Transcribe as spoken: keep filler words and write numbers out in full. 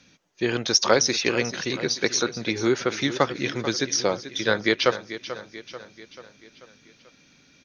Während des Dreißigjährigen Krieges wechselten die Höfe vielfach ihren Besitzer, die dann Wirtschaft